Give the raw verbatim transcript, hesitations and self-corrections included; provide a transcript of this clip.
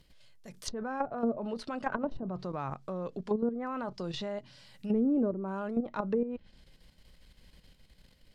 Tak třeba uh, ombudsmanka Anna Šabatová uh, upozornila na to, že není normální, aby